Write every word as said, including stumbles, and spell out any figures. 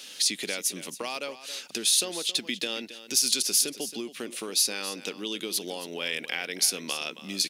So you could add some vibrato. There's so much to be done. This is just a simple blueprint for a sound that really goes a long way in adding some uh, music